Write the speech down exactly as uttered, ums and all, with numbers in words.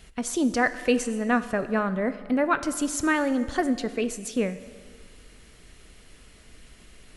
I've seen dark faces enough out yonder, and I want to see smiling and pleasanter faces here.